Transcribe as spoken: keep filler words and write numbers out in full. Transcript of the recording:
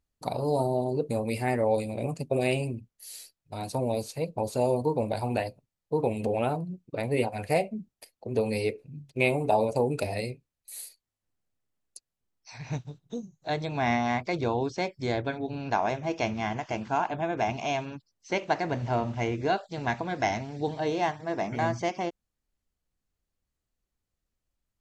cỡ uh, lớp mười mười hai rồi mà bạn mất thi công an, mà xong rồi xét hồ sơ cuối cùng bạn không đạt, cuối cùng buồn lắm, bạn phải đi học ngành khác, cũng tội nghiệp, nghe cũng tội thôi cũng kệ. Ê, nhưng mà cái vụ xét về bên quân đội em thấy càng ngày nó càng khó. Em thấy mấy bạn em xét ba cái bình thường thì gớt, nhưng mà có mấy bạn quân y á anh, mấy bạn đó Ừ. xét thấy